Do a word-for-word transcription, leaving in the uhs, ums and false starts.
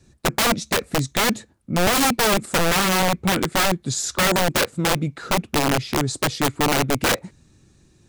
The bench depth is good. Maybe from my point of view, the scoring depth maybe could be an issue, especially if we maybe get